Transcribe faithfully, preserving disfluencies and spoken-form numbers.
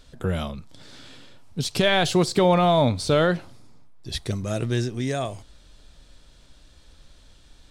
Background. Mister Cash, what's going on, sir? Just come by to visit with y'all.